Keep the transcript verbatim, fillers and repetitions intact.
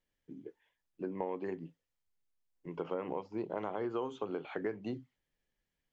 للمواضيع دي. انت فاهم قصدي، انا عايز اوصل للحاجات دي